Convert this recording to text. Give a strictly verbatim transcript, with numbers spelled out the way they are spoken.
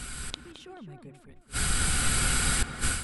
To be sure, my good friend.